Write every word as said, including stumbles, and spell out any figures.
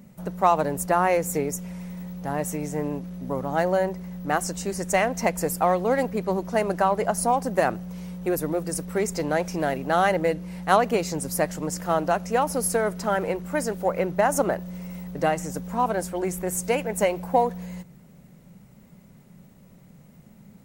The Providence Diocese, dioceses in Rhode Island, Massachusetts, and Texas are alerting people who claim Ugalde assaulted them. He was removed as a priest in nineteen ninety-nine amid allegations of sexual misconduct. He also served time in prison for embezzlement. The Diocese of Providence released this statement saying, quote,